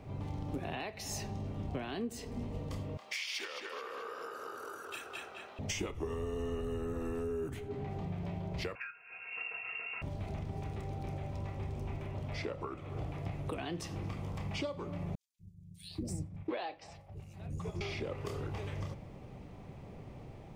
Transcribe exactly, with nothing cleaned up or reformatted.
Rex? Grunt? Shepherd. Shepherd. Shepherd. Shepherd. Grunt. Shepherd. Rex. Shepherd.